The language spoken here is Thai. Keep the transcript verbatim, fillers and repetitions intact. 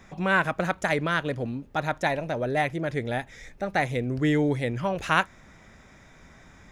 มากครับประทับใจมากเลยผมประทับใจตั้งแต่วันแรกที่มาถึงแล้วตั้งแต่เห็นวิวเห็นห้องพัก